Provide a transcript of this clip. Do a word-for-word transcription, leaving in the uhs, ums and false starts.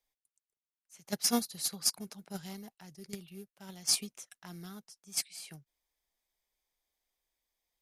Cette absence de sources contemporaines a donné lieu par la suite à maintes discussions.